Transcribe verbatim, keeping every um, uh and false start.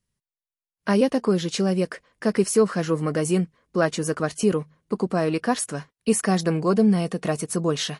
А я такой же человек, как и все, вхожу в магазин, плачу за квартиру, покупаю лекарства, и с каждым годом на это тратится больше.